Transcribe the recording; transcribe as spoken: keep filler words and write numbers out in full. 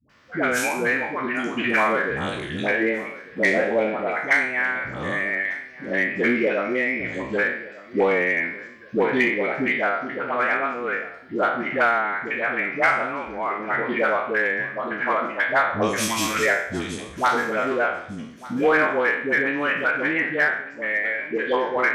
bueno, la caña, eh, Sevilla también, entonces, pues, pues sí, con las chicas, estaba hablando de las chicas que se hacen en casa, ¿no? O alguna cosita lo hace mejor la chica en casa, porque es más temperatura. Bueno, pues, desde nuestra experiencia, eh, de todo por